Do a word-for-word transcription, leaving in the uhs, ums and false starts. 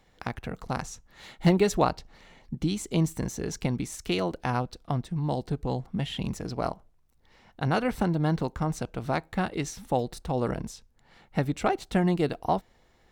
actor class. And guess what? These instances can be scaled out onto multiple machines as well. Another fundamental concept of Akka is fault tolerance. Have you tried turning it off?